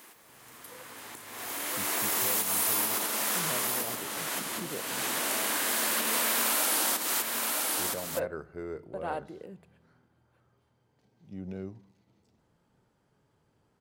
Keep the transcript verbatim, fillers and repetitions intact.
It don't matter who it was. But I did. You knew?